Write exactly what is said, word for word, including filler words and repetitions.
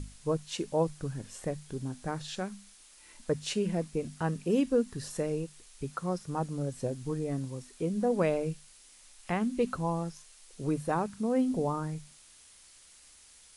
what she ought to have said to Natasha, but she had been unable to say it because Mademoiselle Bourienne was in the way, and because, without knowing why,